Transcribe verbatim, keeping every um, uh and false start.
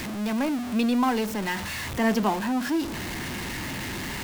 ยังไม่มินิมอลลิสต์นะแต่เราจะบอกให้ว่าเฮ้ย